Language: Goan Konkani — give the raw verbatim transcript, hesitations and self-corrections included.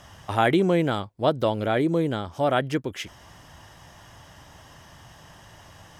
पहाडी मैना वा दोंगराळी मैना हो राज्य पक्षी.